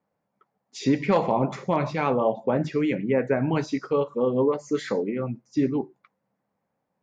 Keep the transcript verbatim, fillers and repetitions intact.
其票房创下了环球影业在墨西哥和俄罗斯首映纪录。